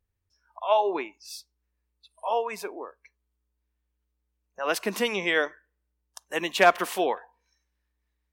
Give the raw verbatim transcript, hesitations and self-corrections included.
Always. It's always at work. Now let's continue here. Then in chapter four.